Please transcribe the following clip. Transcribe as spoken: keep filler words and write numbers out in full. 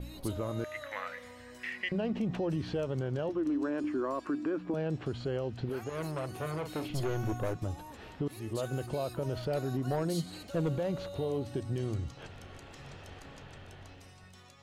was on the decline. In nineteen forty-seven, an elderly rancher offered this land for sale to the then Montana Fish and Game Department. It was eleven o'clock on a Saturday morning, and the banks closed at noon.